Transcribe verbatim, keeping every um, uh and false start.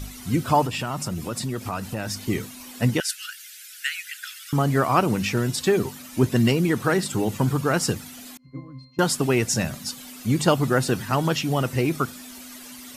You call the shots on what's in your podcast queue. And guess what? Now you can call them on your auto insurance too with the Name Your Price tool from Progressive. It works just the way it sounds. You tell Progressive how much you want to pay for